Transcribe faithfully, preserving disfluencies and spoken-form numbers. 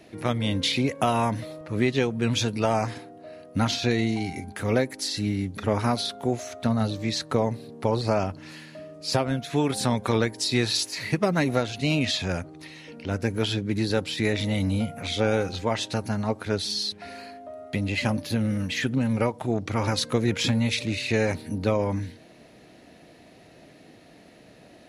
pamięci, a powiedziałbym, że dla naszej kolekcji Procházków to nazwisko poza samym twórcą kolekcji jest chyba najważniejsze, dlatego że byli zaprzyjaźnieni, że zwłaszcza ten okres w pięćdziesiątym siódmym roku Procházkowie przenieśli się do